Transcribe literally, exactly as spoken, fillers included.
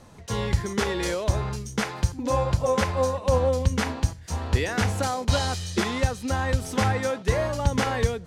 Их миллион, бо-о-о-он. Я солдат, и я знаю свое дело, мое